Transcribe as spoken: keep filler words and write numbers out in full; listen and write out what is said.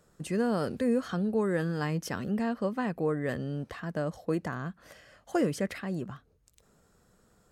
我觉得对于韩国人来讲，应该和外国人他的回答会有一些差异吧。